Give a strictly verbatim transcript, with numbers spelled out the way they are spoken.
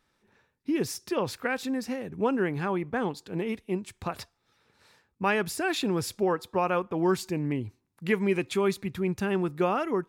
He is still scratching his head, wondering how he bounced an eight-inch putt. My obsession with sports brought out the worst in me. Give me the choice between time with God or